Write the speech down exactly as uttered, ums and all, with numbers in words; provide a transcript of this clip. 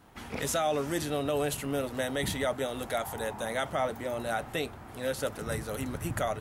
It's all original, no instrumentals, man. Make sure y'all be on the lookout for that thing. I'll probably be on there, I think. You know, it's up to Lazo. He, he called it.